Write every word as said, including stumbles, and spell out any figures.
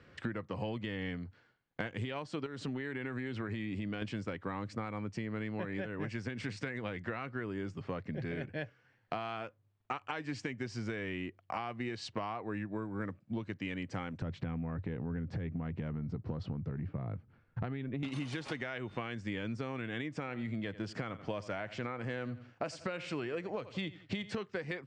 screwed up the whole game. Uh, he also, there's some weird interviews where he he mentions that Gronk's not on the team anymore either, which is interesting. Like Gronk really is the fucking dude. Uh, I, I just think this is a obvious spot where you, we're, we're going to look at the anytime touchdown market. And we're going to take Mike Evans at plus one thirty-five. I mean, he, he's just a guy who finds the end zone, and anytime you can get this kind of plus action on him, especially like, look, he he took the hit